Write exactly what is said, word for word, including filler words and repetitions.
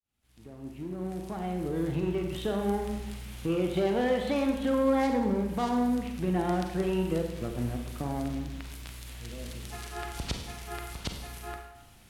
Don't you know why we're hated so? It's ever since old Adam and Bones been our trade up, plucking up corn.